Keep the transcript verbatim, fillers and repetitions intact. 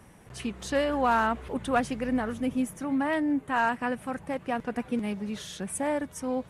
Ćwiczyła, uczyła się gry na różnych instrumentach, ale fortepian to takie najbliższe sercu.